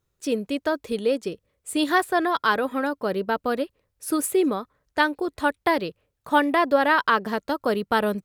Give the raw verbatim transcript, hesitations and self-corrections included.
ଚିନ୍ତିତ ଥିଲେ ଯେ ସିଂହାସନ ଆରୋହଣ କରିବା ପରେ ସୁସୀମ ତାଙ୍କୁ ଥଟ୍ଟାରେ ଖଣ୍ଡା ଦ୍ୱାରା ଆଘାତ କରିପାରନ୍ତି ।